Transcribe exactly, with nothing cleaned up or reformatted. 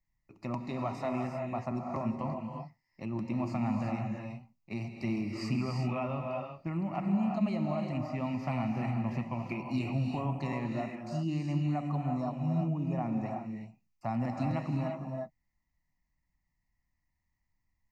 Creo que va a salir, va a salir pronto el último San Andrés. Este, sí lo he jugado, pero no- a mí nunca me llamó la atención San Andrés, no sé por qué. Y es un juego que de verdad tiene una comunidad muy grande. San Andrés tiene una comunidad